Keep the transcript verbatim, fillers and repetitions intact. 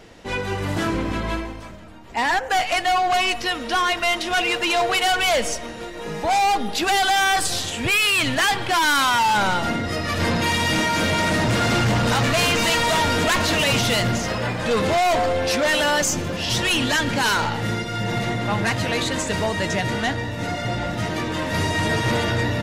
And the innovative diamond jewelry of the year winner is Vogue Jewelers Sri Lanka. Amazing congratulations to Vogue Jewelers Sri Lanka. Congratulations to both the gentlemen.